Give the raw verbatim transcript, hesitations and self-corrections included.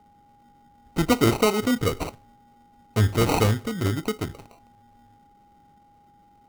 Tutto questo ha avuto un prezzo. Un costante delicatezza.